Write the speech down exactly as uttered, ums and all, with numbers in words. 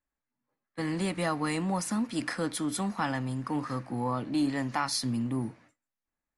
本列表为莫桑比克驻中华人民共和国历任大使名录。